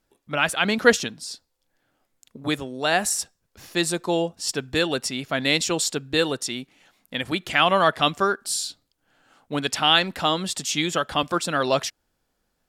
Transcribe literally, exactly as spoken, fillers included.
but I, I mean Christians, with less physical stability, financial stability, and if we count on our comforts, when the time comes to choose our comforts and our luxury,